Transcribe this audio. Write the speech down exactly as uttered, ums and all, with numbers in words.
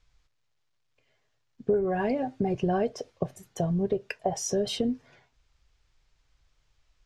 Beriah made light of the Talmudic assertion